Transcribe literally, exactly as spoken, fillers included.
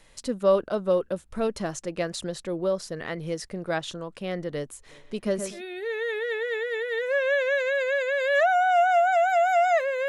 to vote a vote of protest against Mister Wilson and his congressional candidates because he